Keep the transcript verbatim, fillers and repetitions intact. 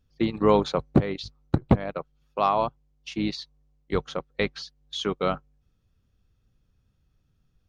thin rolls of paste prepared of flour, cheese, yolks of eggs, sugar,